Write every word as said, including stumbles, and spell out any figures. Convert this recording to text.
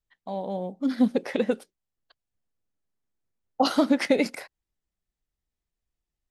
어, 어. 그래도. 어, 그니까.